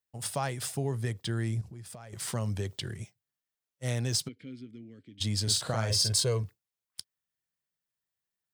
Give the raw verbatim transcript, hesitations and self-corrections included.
don't fight for victory. We fight from victory. And it's because of the work of Jesus Christ. Christ. And so